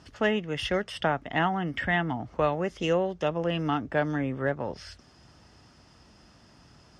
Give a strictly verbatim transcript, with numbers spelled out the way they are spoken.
Played with shortstop Alan Trammell while with the old double A Montgomery Rebels.